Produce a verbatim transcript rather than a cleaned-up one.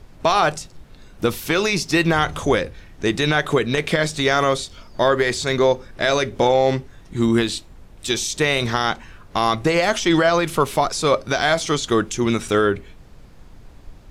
But the Phillies did not quit. They did not quit. Nick Castellanos, R B I single. Alec Boehm, who is just staying hot. Um, they actually rallied for five. So the Astros scored two in the third.